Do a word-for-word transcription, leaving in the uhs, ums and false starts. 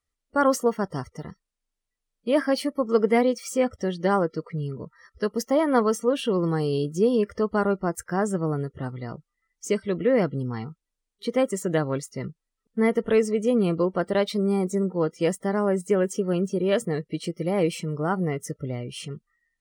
Пару слов от автора. Я хочу поблагодарить всех, кто ждал эту книгу, кто постоянно выслушивал мои идеи, кто порой подсказывал и направлял. Всех люблю и обнимаю. Читайте с удовольствием. На это произведение был потрачен не один год, я старалась сделать его интересным, впечатляющим, главное — цепляющим.